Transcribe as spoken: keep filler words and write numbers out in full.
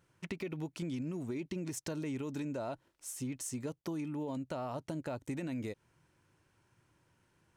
Ticket booking ಇನ್ನೂ waiting ಲಿಸ್ಟಲ್ಲೇ ಇರೋದ್ರಿಂದ seat ಸಿಗತ್ತೋ ಇಲ್ವೋ ಅಂತ ಆತಂಕ ಆಗ್ತಿದೆ ನಂಗೆ.